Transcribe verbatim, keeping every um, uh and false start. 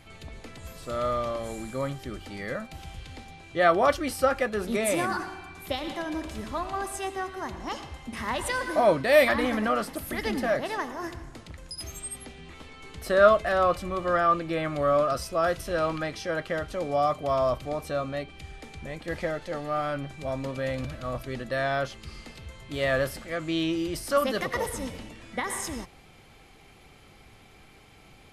So we're going through here. Yeah, watch me suck at this game. Oh dang, I didn't even notice the freaking text. Tilt L to move around the game world. A slide tilt make sure the character walk, while a full tilt make make your character run while moving. L three to dash. Yeah, this is gonna be so difficult.